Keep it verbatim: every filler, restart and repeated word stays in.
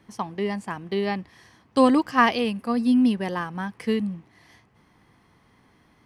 สองเดือนสามเดือนตัวลูกค้าเองก็ยิ่งมีเวลามากขึ้น